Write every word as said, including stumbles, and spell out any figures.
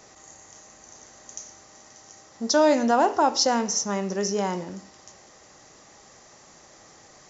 джой ну давай пообщаемся с моими друзьями